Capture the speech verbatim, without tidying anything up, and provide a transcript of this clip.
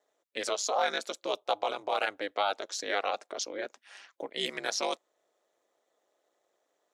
isossa aineistossa tuottaa paljon parempia päätöksiä ja ratkaisuja. Et kun ihminen so-